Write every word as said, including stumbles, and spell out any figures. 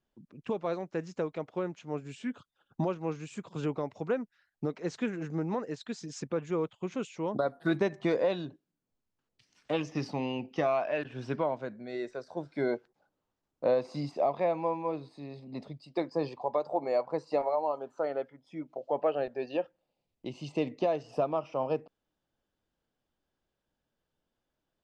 Toi, par exemple, tu as dit tu n'as aucun problème, tu manges du sucre. Moi, je mange du sucre, j'ai aucun problème. Donc, est-ce que je, je me demande, est-ce que c'est c'est pas dû à autre chose, tu vois? Bah, peut-être que elle, elle, c'est son cas, elle, je sais pas en fait, mais ça se trouve que euh, si après moi, moi c'est- les trucs TikTok, ça, j'y crois pas trop, mais après, s'il y a vraiment un médecin, il appuie dessus, pourquoi pas, j'ai envie de te dire. Et si c'est le cas et si ça marche, en vrai,